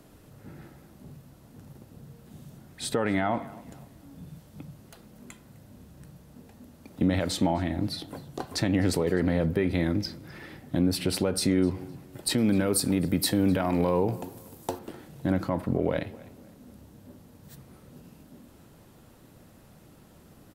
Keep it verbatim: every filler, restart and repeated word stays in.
Starting out, you may have small hands. Ten years later, you may have big hands. And this just lets you tune the notes that need to be tuned down low in a comfortable way.